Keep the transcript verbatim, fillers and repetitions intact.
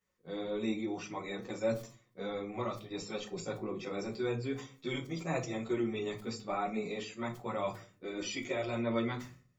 légiós mag érkezett, maradt ugye Srečko Sekulovics a vezetőedző. Tőlük mit lehet ilyen körülmények közt várni, és mekkora siker lenne, vagy meg